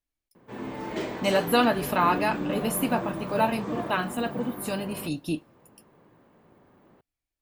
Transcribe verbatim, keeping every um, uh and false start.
Nella zona di Fraga rivestiva particolare importanza la produzione di fichi.